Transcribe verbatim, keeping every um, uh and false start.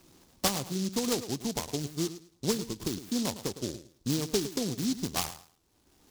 大金周六福珠宝公司为回馈新老客户免费送礼品啦！